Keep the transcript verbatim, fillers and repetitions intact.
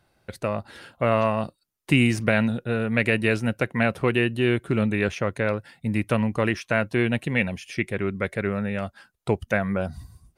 a, a tízben megegyeznetek, mert hogy egy külön díjassal kell indítanunk a listát. Ő neki miért nem sikerült bekerülni a top tízbe?